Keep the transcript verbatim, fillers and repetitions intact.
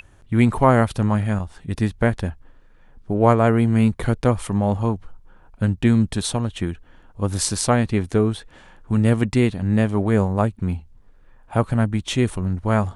You inquire after my health. It is better. But while I remain cut off from all hope, and doomed to solitude, or the society of those who never did and never will like me, how can I be cheerful and well?